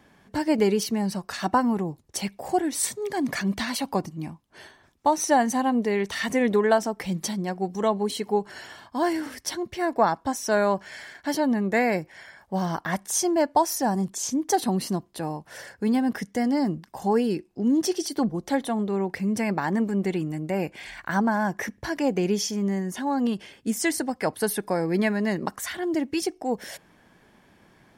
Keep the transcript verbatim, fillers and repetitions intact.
급하게 내리시면서 가방으로 제 코를 순간 강타하셨거든요. 버스 안 사람들 다들 놀라서 괜찮냐고 물어보시고 아유 창피하고 아팠어요 하셨는데 와 아침에 버스 안은 진짜 정신없죠. 왜냐면 그때는 거의 움직이지도 못할 정도로 굉장히 많은 분들이 있는데 아마 급하게 내리시는 상황이 있을 수밖에 없었을 거예요. 왜냐면은 막 사람들이 삐짓고